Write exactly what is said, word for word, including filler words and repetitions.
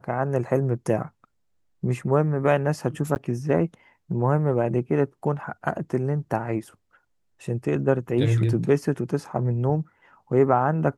عن الحلم بتاعك. مش مهم بقى الناس هتشوفك ازاي، المهم بعد كده تكون حققت اللي انت عايزه، عشان تقدر تعيش جميل جدا. وتتبسط وتصحى من النوم ويبقى عندك